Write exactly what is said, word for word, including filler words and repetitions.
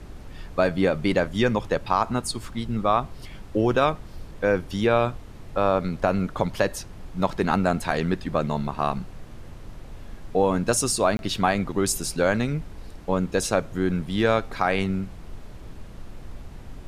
weil wir weder wir noch der Partner zufrieden war oder äh, wir ähm, dann komplett noch den anderen Teil mit übernommen haben. Und das ist so eigentlich mein größtes Learning und deshalb würden wir kein